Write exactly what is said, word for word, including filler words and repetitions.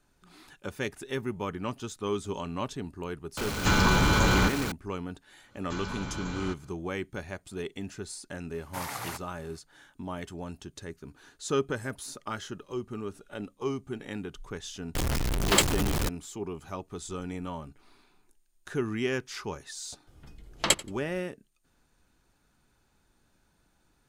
affects everybody, not just those who are not employed, but certainly those who are in employment and are looking to move the way perhaps their interests and their heart's desires might want to take them. So perhaps I should open with an open-ended question, which then you can sort of help us zone in on. Career choice. Where